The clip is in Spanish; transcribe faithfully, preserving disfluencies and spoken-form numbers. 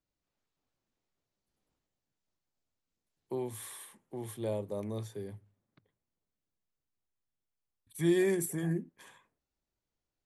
Uf, uf, la verdad no sé. Sí, sí.